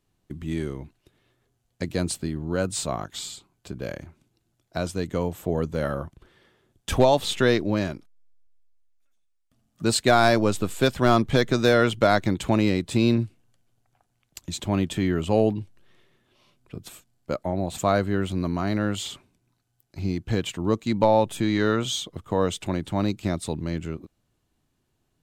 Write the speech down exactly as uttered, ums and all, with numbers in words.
debut against the Red Sox today as they go for their twelfth straight win. This guy was the fifth round pick of theirs back in twenty eighteen. He's twenty-two years old. That's almost five years in the minors. He pitched rookie ball two years. Of course, twenty twenty canceled major